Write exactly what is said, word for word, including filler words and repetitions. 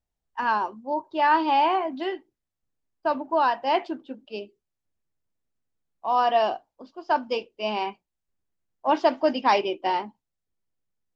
हाँ, वो क्या है जो सबको आता है छुप छुप के, और अ, उसको सब देखते हैं और सबको दिखाई देता है।